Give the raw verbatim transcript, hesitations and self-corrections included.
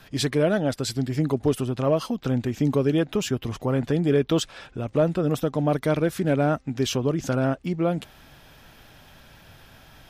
y se crearán hasta setenta y cinco puestos de trabajo, treinta y cinco directos y otros cuarenta indirectos. La planta de nuestra comarca refinará, desodorizará y blanqueará